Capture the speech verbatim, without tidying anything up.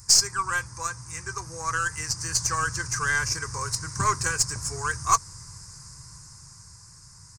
cigarette butt into the water is discharge of trash, and a boat's been protested for it. Up